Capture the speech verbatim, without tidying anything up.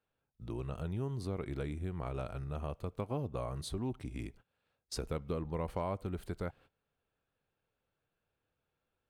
دون أن ينظر إليهم على أنها تتغاضى عن سلوكه. ستبدأ المرافعات الافتتاحية